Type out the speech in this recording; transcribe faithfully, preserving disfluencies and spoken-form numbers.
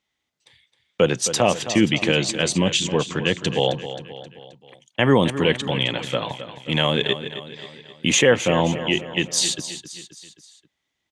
But it's but tough it's too, because as much as we're predictable, everyone's predictable in the N F L. You know, it, it, you share film, it, it's